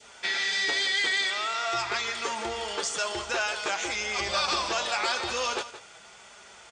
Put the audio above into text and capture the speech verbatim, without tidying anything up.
عينه سوداء كحيلة طلعت